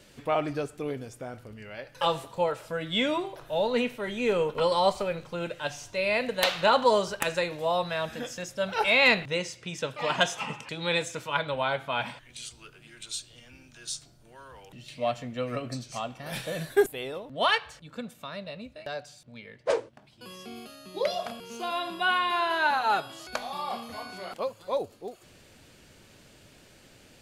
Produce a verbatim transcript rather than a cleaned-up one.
Probably just throw in a stand for me, right? Of course. For you, only for you, we'll also include a stand that doubles as a wall-mounted system and this piece of plastic. Two minutes to find the Wi-Fi. You're just, you're just in this world. You're just watching Joe Rogan's podcast? Fail? What? You couldn't find anything? That's weird. P C. Woo! Some vibes! Oh, oh, oh.